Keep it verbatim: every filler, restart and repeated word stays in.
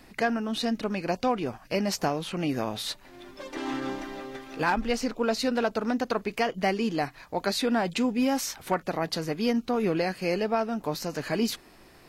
en un centro migratorio en Estados Unidos. La amplia circulación de la tormenta tropical Dalila ocasiona lluvias, fuertes rachas de viento y oleaje elevado en costas de Jalisco.